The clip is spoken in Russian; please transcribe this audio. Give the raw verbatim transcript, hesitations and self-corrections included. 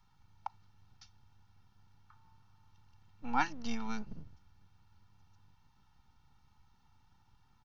Мальдивы.